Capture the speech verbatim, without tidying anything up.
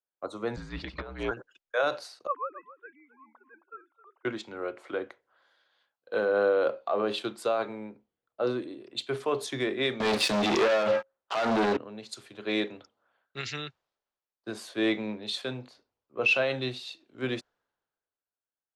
Also, wenn sie sich die ganze Zeit beschwert natürlich 'ne Red Flag. Äh, aber ich würde sagen also, i ich bevorzuge eh Mädchen, die eher handeln und nicht so viel reden. Mhm. Deswegen, ich finde, wahrscheinlich würde ich